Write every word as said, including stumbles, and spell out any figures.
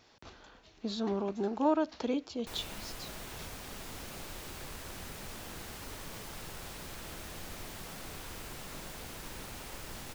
изумрудный город третья часть